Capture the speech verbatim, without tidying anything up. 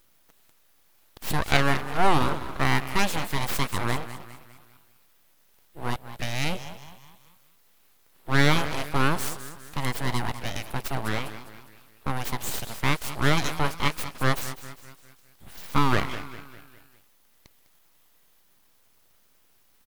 So our rule or equation for the second one would be y equals, so that's what it would be equal to y. Always substitute facts. Y equals x plus four.